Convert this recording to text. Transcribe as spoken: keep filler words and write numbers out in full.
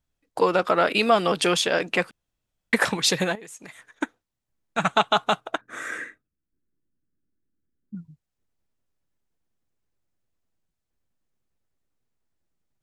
こう、だから今の上司は逆かもしれないですね。うん